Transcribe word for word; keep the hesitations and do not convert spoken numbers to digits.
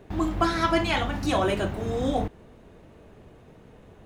มึงบ้าปะเนี่ยแล้วมันเกี่ยวอะไรกับกู